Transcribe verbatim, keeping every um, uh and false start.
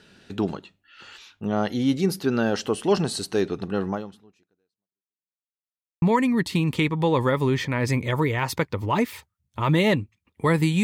думать. И единственное, что сложность состоит, вот, например, в моем случае. Morning routine capable of revolutionizing every aspect of life? I'm in. Whether you